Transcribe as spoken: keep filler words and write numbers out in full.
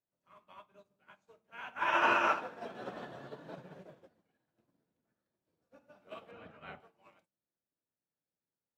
Tom Bombadil's bachelor pad. Ah!